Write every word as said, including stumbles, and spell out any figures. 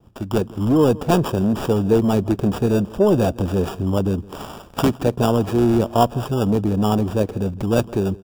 to get your attention so they might be considered for that position, whether Chief Technology Officer or maybe a non-executive director.